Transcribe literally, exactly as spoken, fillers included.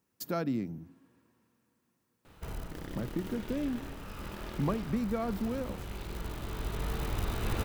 studying. Might be a good thing. Might be God's will.